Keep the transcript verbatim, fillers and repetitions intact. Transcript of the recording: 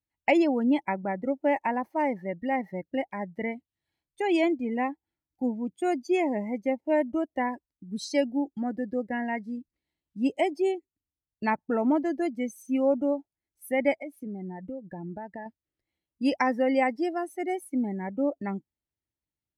eye wònye agbadroƒe alafa eve blaeve kple adre. Tso ye ŋɖi la, ku ʋu tso dziehehedzeƒe ɖo ta Gushegu mɔdodo gã la dzi. Yi edzi nàkplɔ mɔdodo dzesiwo ɖo se ɖe esime nàɖo Gambaga. Yi azɔlia dzi va se ɖe esime nàɖo